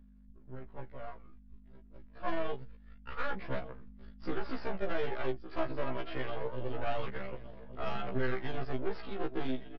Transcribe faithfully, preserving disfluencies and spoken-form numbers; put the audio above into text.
like, like, um, called CrowdFlower. So this is something I, I talked about on my channel a little while ago, uh, where it is a whiskey that they